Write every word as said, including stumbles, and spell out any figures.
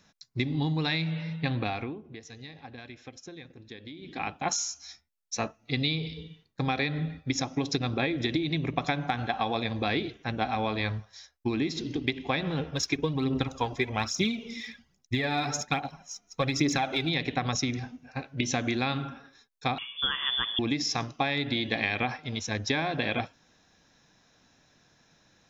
Di memulai yang baru, biasanya ada reversal yang terjadi ke atas. Saat ini kemarin bisa close dengan baik, jadi ini merupakan tanda awal yang baik, tanda awal yang bullish untuk Bitcoin, meskipun belum terkonfirmasi. Dia kondisi saat ini ya kita masih bisa bilang bullish sampai di daerah ini saja, daerah